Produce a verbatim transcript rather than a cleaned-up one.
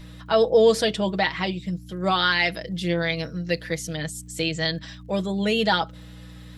I will also talk about how you can thrive during the Christmas season or the lead up